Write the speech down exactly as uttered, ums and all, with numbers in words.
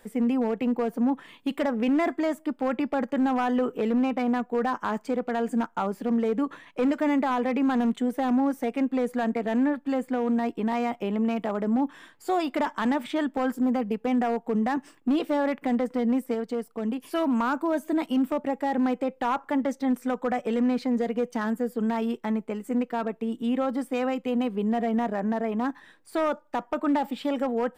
చేసింది ఓటింగ్ కోసము. ఇక్కడ విన్నర్ ప్లేస్ కి పోటీ పడుతున్న వాళ్ళు ఎలిమినేట్ అయినా కూడా ఆశ్చర్యపడాల్సిన అవసరం లేదు. ఎందుకంటే ఆల్రెడీ మనం చూసాము సెకండ్ ప్లేస్ లో అంటే రన్నర్ ప్లేస్ లో ఉన్న ఇనాయా ఎలిమినేట్ అవ్వడము. సో ఇక్కడ అన్అఫిషియల్ పోల్స్ మీద డిపెండ్ అవ్వకుండా మీ ఫేవరెట్ కంటెస్టెంట్ ని సేవ్ చేసుకోండి. సో మాకు వస్తున్న ఇన్ఫో ప్రకారం అయితే టాప్ కంటెస్టెంట్స్ లో కూడా ఎలిమినేషన్ జరిగే ఛాన్సెస్ ఉన్నాయి అని తెలిసింది. కాబట్టి ఈ రోజు సేవ్ అయితేనే విన్నర్ అయినా రన్నర్ అయినా. సో తప్పకుండా అఫిషియల్ గా ఓట్